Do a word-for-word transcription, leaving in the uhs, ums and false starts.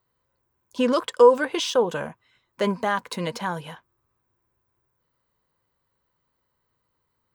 He looked over his shoulder, then back to Natalia.